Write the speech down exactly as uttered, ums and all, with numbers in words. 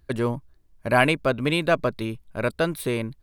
ਵਜੋਂ ਰਾਣੀ ਪਦਮਿਨੀ ਦਾ ਪਤੀ ਰਤਨ ਸੇਨ